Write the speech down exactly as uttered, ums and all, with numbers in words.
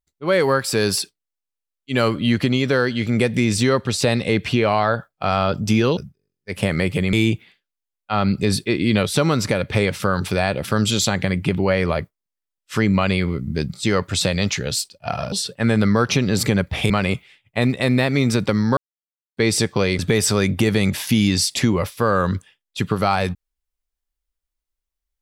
the way it works is, you know, you can either, you can get the zero percent A P R uh, deal. They can't make any money. Um, is, you know, someone's got to pay a firm for that. A firm's just not going to give away like free money with zero percent interest. Uh, and then the merchant is going to pay money. And, and that means that the merchant basically is basically giving fees to a firm to provide